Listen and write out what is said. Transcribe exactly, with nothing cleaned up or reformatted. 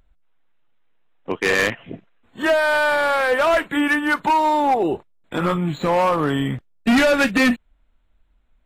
Okay. Yay! I peed in your pool! And I'm sorry. Do you have a dish?